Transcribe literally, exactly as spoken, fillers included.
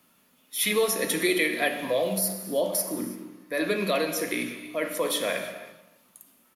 She was educated at Monk's Walk School, Welwyn Garden City, Hertfordshire.